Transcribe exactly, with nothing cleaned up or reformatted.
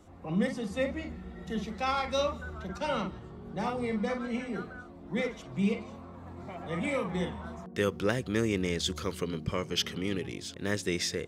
From Mississippi to Chicago to Compton. Now we in Beverly Hills. Rich, bitch. The hill business. They're black millionaires who come from impoverished communities, and as they say,